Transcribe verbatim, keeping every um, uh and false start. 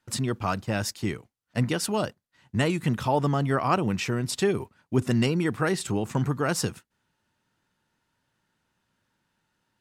It's in your podcast queue. And guess what? Now you can call them on your auto insurance too with the Name Your Price tool from Progressive.